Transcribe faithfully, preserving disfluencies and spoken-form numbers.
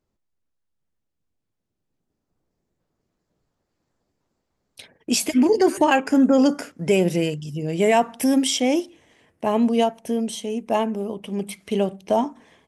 İşte burada farkındalık devreye giriyor. Ya yaptığım şey, ben bu yaptığım şeyi ben böyle otomatik pilotta